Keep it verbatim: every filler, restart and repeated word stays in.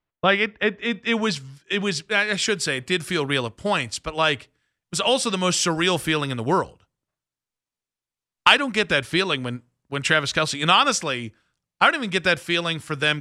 Like it, it, it, it was, it was. I should say, it did feel real at points, but like it was also the most surreal feeling in the world. I don't get that feeling when when Travis Kelce, and honestly, I don't even get that feeling for them